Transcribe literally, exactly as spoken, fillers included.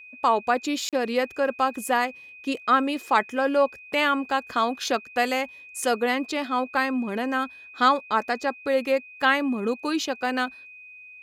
पावपाची शर्यत करपाक जाय की आमी फाटलो लोक ते आमकां खावंक शकतले सगळ्यांचें हांव कांय म्हणना हांव आतांच्या पिळगेक कांय म्हणूकूय शकना